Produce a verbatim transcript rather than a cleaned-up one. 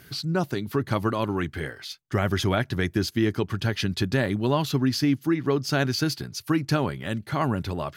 There's nothing for covered auto repairs. Drivers who activate this vehicle protection today will also receive free roadside assistance, free towing, and car rental options.